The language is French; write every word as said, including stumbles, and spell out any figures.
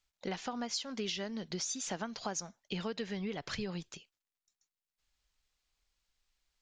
La formation des jeunes de six à vingt-trois ans est redevenue la priorité.